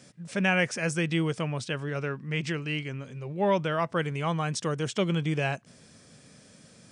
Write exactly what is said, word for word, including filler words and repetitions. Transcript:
Fanatics, as they do with almost every other major league in the, in the world, they're operating the online store. They're still going to do that.